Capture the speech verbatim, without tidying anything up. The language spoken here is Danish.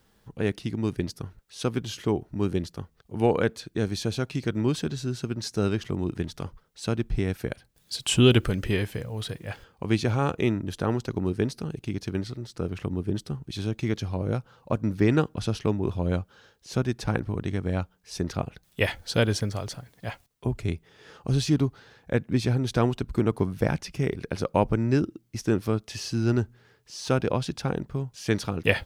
og jeg kigger mod venstre, så vil det slå mod venstre. Hvor at, ja, hvis jeg så kigger den modsatte side, så vil den stadigvæk slå mod venstre. Så er det perifært. Så tyder det på en perifær årsag, ja. Og hvis jeg har en nystagmus, der går mod venstre, jeg kigger til venstre, den stadigvæk slår mod venstre. Hvis jeg så kigger til højre, og den vender og så slår mod højre, så er det et tegn på, at det kan være centralt. Ja, så er det et centralt tegn, ja. Okay. Og så siger du, at hvis jeg har en nystagmus, der begynder at gå vertikalt, altså op og ned, i stedet for til siderne, så er det også et tegn på centralt. Ja,